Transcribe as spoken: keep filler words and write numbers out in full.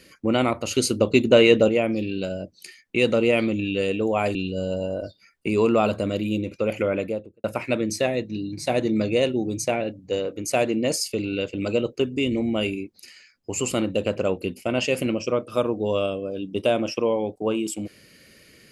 بناء على التشخيص الدقيق ده يقدر يعمل يقدر يعمل اللي هو عايز، يقول له على تمارين، يقترح له علاجات وكده. فاحنا بنساعد بنساعد المجال، وبنساعد بنساعد الناس في في المجال الطبي ان هم ي... خصوصا الدكاتره وكده. فانا شايف ان مشروع التخرج هو البتاع مشروع كويس.